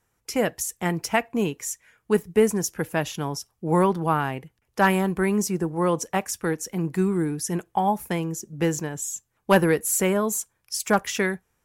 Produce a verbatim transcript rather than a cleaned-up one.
tips, and techniques with business professionals worldwide. Diane brings you the world's experts and gurus in all things business, whether it's sales, structure,